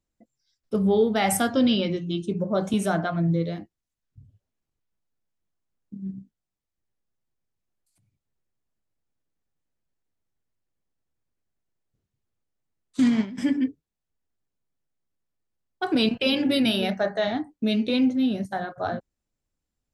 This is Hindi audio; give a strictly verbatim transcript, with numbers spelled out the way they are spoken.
तो वो वैसा तो नहीं है दिल्ली की, बहुत ही ज्यादा मंदिर है। हम्म। हम्म। अब मेंटेन्ड भी नहीं है, पता है, मेंटेन्ड नहीं है सारा पार्क।